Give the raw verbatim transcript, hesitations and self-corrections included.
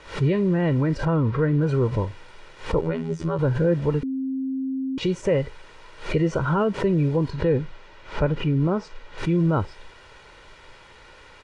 The young man went home very miserable, but when his mother heard what it she said, "It is a hard thing you want to do, but if you must, you must."